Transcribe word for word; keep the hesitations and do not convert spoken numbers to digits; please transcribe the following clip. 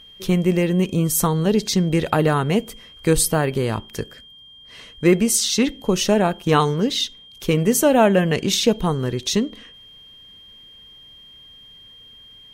kendilerini insanlar için bir alamet, gösterge yaptık. Ve biz şirk koşarak yanlış, kendi zararlarına iş yapanlar için